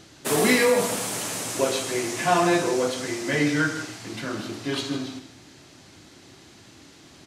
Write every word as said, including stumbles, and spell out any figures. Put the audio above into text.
The wheel, what's being counted or what's being measured in terms of distance